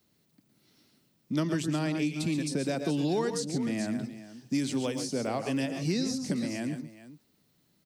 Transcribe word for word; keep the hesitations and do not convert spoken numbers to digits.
Numbers nine eighteen, it said, at the Lord's command, the Israelites set out, and at his command,